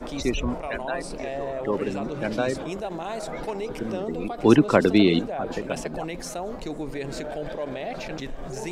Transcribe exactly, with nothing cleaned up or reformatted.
ശേഷം ഒരു കടുവയെയും